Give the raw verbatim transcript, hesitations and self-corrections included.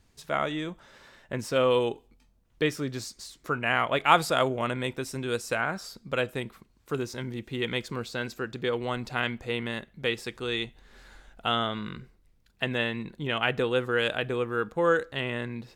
value. And so basically just for now, like obviously I want to make this into a SaaS, but I think for this M V P, it makes more sense for it to be a one-time payment basically. Um, and then, you know, I deliver it, I deliver a report and